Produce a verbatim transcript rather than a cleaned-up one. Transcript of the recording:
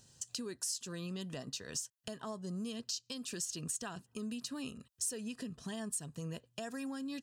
to extreme adventures and all the niche, interesting stuff in between, so you can plan something that everyone you're